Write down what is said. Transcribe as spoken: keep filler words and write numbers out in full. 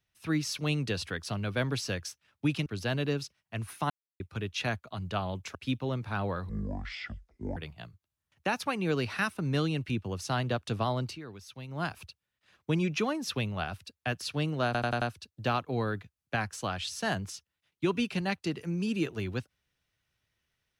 three swing districts on November sixth, weakened representatives and finally put a check on Donald Trump, people in power who are supporting him. That's why nearly half a million people have signed up to volunteer with Swing Left. When you join Swing Left at swingleft.org backslash sense, you'll be connected immediately with